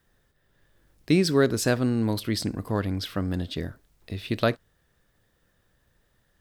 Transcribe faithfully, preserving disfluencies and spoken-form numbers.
These were the seven most recent recordings from Minute Year. If you'd like